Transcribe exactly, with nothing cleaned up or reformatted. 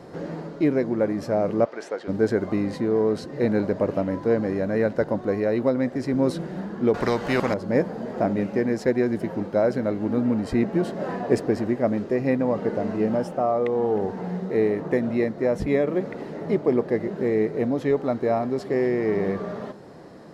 y regularizar la prestación de servicios en el departamento de mediana y alta complejidad. Igualmente hicimos lo propio con ASMED, también tiene serias dificultades en algunos municipios, específicamente Génova, que también ha estado eh, tendiente a cierre, y pues lo que eh, hemos ido planteando es que